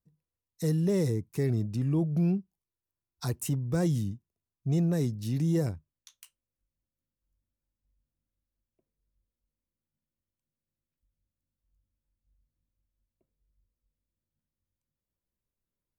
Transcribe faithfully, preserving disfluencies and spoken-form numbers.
ẹlẹ́ẹ̀kẹrìndínlógún àti báyìí ní Nàìjíríà.